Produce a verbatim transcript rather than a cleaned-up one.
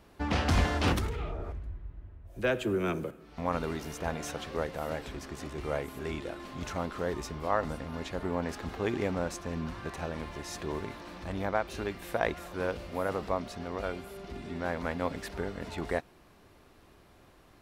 That you remember. One of the reasons Danny's such a great director is because he's a great leader. You try and create this environment in which everyone is completely immersed in the telling of this story, and you have absolute faith that whatever bumps in the road you may or may not experience, you'll get